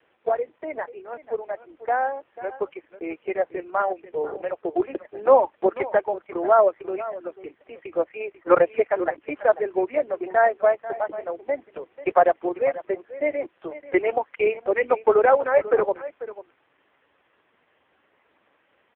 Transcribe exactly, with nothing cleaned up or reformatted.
cuarentena, y no es por una chincada, no es porque se quiere hacer más o menos populista, no, porque está comprobado, así lo dicen los científicos, así lo reflejan las cifras del gobierno, que cada vez va esto más en aumento, que para poder vencer esto tenemos que ponernos colorados una vez, pero con